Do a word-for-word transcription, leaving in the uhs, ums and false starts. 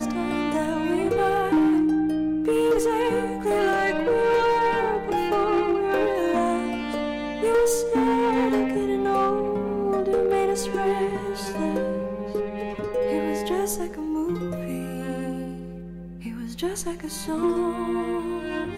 that we might be exactly like we were before we realized we were scared of getting old. It made us restless. It was just like a movie. It was just like a song.